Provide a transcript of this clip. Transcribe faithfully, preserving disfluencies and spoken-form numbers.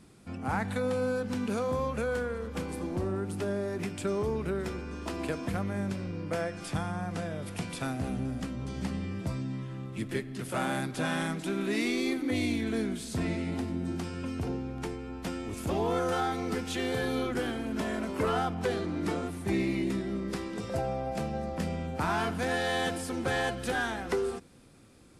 I couldn't hold her, 'cause the words that he told her kept coming back time after time. You picked a fine time to leave me, Lucy, with four hungry children and a crop in the field. I've had some bad times,